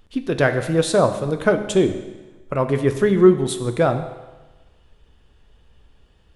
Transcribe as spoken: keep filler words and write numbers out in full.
Keep the dagger for yourself, and the coat too, but I'll give you three roubles for the gun.